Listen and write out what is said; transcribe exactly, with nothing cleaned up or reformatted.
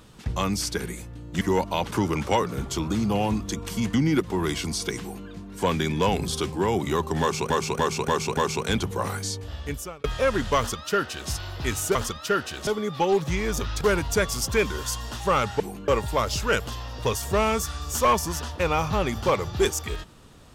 unsteady. You're our proven partner to lean on to keep you need operations stable. Funding loans to grow your commercial, commercial, commercial, commercial, commercial enterprise. Inside of every box of Church's is box of Church's seventy bold years of breaded Texas tenders, fried butterfly shrimp, plus fries, sauces, and a honey butter biscuit.